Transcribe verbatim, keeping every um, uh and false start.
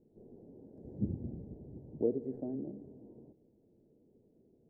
Where did you find that?